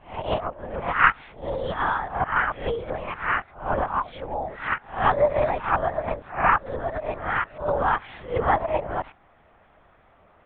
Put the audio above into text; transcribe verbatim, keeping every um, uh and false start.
ให้เด็กออกมือนะคะมีเอ่อสภาพฟรีเลยนะคะคนละสองชั่วโมงค่ะเลือกได้เลยค่ะว่าจะเป็นสครับหรือว่าจะเป็นหมากตัวหรือว่าจะเป็น